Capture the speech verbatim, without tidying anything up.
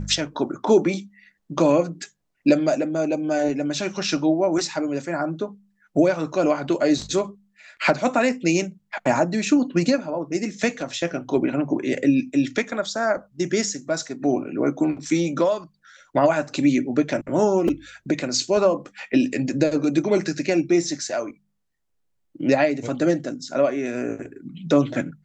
في شارك كوبي كوبي جارد لما لما لما لما شارك يخش جوه ويسحب المدافعين عنده وهو ياخد الكوره لوحده ايزو هتحط عليه اثنين هيعدي ويشوط ويجيبها برضه. هي دي الفكره في شارك كوبي. الفكره نفسها دي بيسك باسكت بول اللي هو يكون في جارد مع واحد كبير وبيكن هول بيكن سبوت اب. دي جمل تكتيكيه البيسكس قوي عادي فاندمنتالز على راي دونكن.